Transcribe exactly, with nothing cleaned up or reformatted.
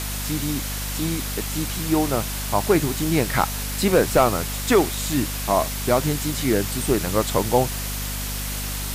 G P G G P U 呢，好，绘图晶片卡，基本上呢就是啊，聊天机器人之所以能够成功